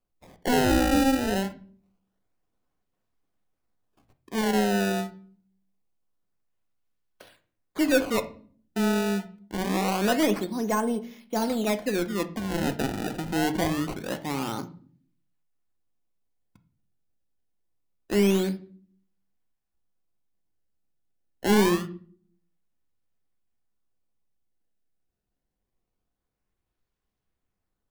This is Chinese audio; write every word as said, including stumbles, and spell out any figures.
嗯，这个是嗯哦，那这种情况压力压力应该特别特别大的，就是这样子的话，嗯嗯